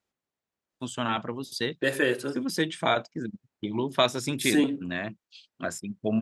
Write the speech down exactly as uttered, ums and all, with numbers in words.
funcionar para você, Perfeito. se você de fato quiser que aquilo faça sentido, Sim. né. Assim como